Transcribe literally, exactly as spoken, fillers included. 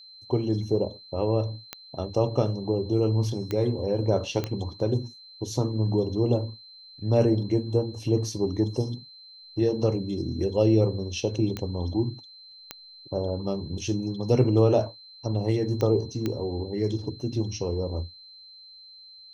كل الفرق. فهو أنا متوقع إن جوارديولا الموسم الجاي هيرجع بشكل مختلف، خصوصا إن جوارديولا مرن جدا، فليكسبل جدا، يقدر ي- يغير من الشكل اللي كان موجود. آه، ما- مش المدرب اللي هو لا، أنا هي دي طريقتي أو هي دي خطتي ومش هغيرها.